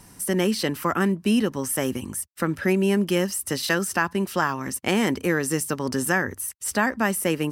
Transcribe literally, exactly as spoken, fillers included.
Destination for unbeatable savings, from premium gifts to show-stopping flowers and irresistible desserts. Start by saving